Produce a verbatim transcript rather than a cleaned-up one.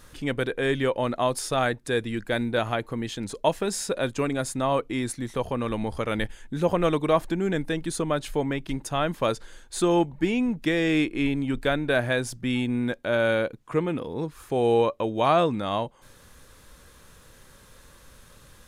A bit earlier on outside uh, the Uganda High Commission's office. Uh, joining us now is Lehlohonolo Mogorane. Lehlohonolo, good afternoon and thank you so much for making time for us. So being gay in Uganda has been uh, criminal for a while now.